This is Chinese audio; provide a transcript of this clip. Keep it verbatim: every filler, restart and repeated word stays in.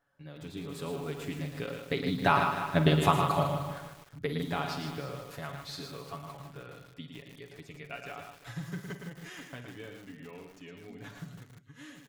就是有时候我会去那个北艺大那边放空，北艺大是一个非常适合放空的地点，也推荐给大家。看里面旅游节目的。